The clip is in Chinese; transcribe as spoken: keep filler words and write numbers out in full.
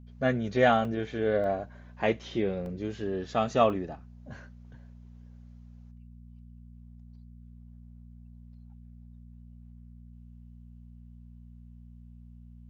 那你这样就是还挺就是伤效率的。